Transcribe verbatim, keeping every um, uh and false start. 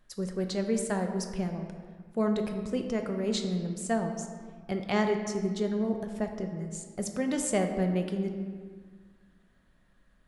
with which every side was paneled, formed a complete decoration in themselves, and added to the general effectiveness, as Brenda said, by making the